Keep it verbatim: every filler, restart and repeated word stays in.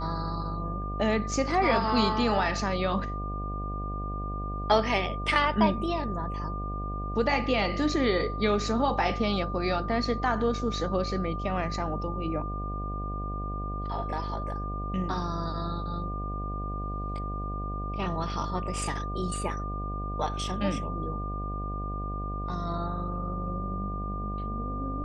呃，其他人不一定晚上用。OK， 它带电吗？它不带电，就是有时候白天也会用，但是大多数时候是每天晚上我都会用。好的，好的，嗯，呃、让我好好的想一想，晚上的时候用。嗯